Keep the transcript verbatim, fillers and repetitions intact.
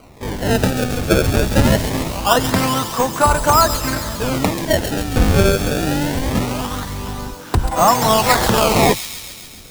Ayrılık kokar kaç, ama başarı